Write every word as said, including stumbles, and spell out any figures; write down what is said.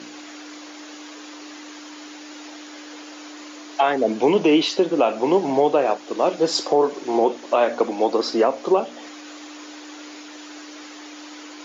Aynen, bunu değiştirdiler. Bunu moda yaptılar ve spor mod, ayakkabı modası yaptılar.